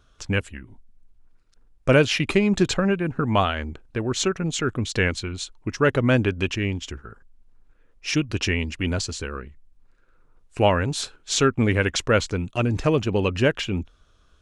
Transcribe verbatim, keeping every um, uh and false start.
nephew. But as she came to turn it in her mind, there were certain circumstances which recommended the change to her, should the change be necessary. Florence certainly had expressed an unintelligible objection